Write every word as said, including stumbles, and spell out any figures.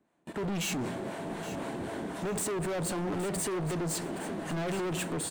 to the issue. Let's say if you are some, let's say if there is an idle age person